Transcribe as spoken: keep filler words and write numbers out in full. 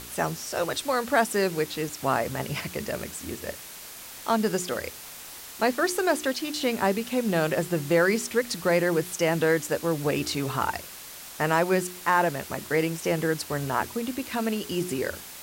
It sounds so much more impressive, which is why many academics use it. On to the story. My first semester teaching, I became known as the very strict grader with standards that were way too high. And I was adamant my grading standards were not going to become any easier.